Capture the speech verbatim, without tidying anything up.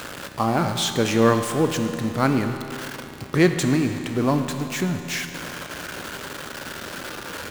I ask, as your unfortunate companion appeared to me to belong to the church.